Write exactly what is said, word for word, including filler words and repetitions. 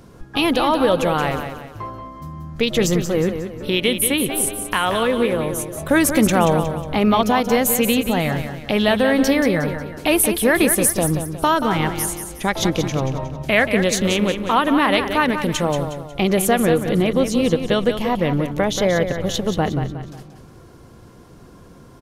and all-wheel drive. Features include heated seats, alloy wheels, cruise control, a multi-disc C D player, a leather interior, a security system, fog lamps, traction control, air conditioning with automatic climate control, and a sunroof enables you to fill the cabin with fresh air at the push of a button.